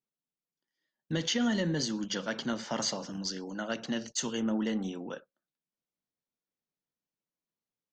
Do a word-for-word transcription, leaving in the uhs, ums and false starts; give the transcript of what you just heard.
Mačči alamma zewǧeɣ akken ad farṣeɣ temẓi-w neɣ akken ad ttuɣ imawlan-iw.